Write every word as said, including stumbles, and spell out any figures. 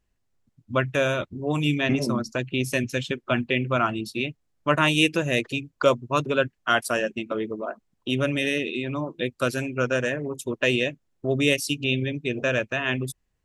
But वो नहीं, मैं नहीं हम्म। समझता कि सेंसरशिप कंटेंट पर आनी चाहिए। बट हाँ, ये तो है कि कब बहुत गलत एड्स आ जाती हैं कभी कभार। इवन मेरे यू नो एक कजन ब्रदर है, वो छोटा ही है, वो भी ऐसी गेम वेम खेलता रहता है, एंड